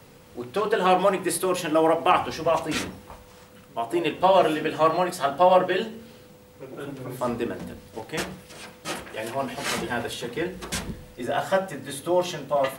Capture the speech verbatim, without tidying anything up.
والتوتال هارمونيك ديستورشن لو ربعته شو بعطيني؟ بعطيني الباور اللي بالهارمونكس على الباور بال فاندمنتال. اوكي؟ يعني هون نحطها بهذا الشكل. اذا اخذت الديستورشن باور